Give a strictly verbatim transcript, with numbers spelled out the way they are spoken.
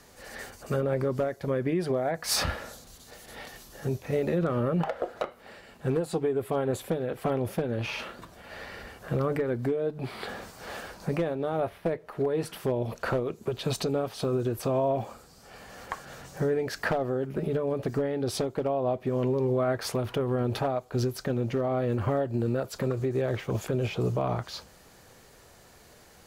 And then I go back to my beeswax and paint it on. And this will be the finest fin final finish. And I'll get a good, again, not a thick, wasteful coat, but just enough so that it's all, everything's covered. You don't want the grain to soak it all up. You want a little wax left over on top because it's going to dry and harden, and that's going to be the actual finish of the box.